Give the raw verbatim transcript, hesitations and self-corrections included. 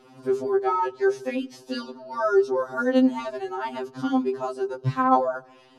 before God. Your faith-filled words were heard in heaven, and I have come because of the power